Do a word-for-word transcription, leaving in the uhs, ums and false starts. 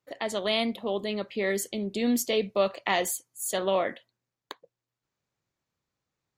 as a land holding appears in Domesday Book as "Celord".